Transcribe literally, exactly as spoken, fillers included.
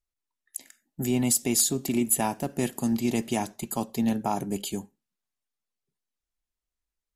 Viene spesso utilizzata per condire piatti cotti nel barbecue.